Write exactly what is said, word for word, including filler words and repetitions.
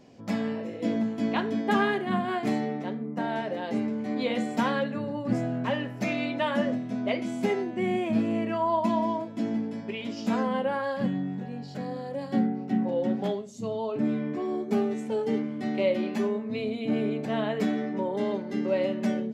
Cantarás, cantarás, y esa luz al final del sendero brillará, brillará como un sol, como un sol que ilumina el mundo entero.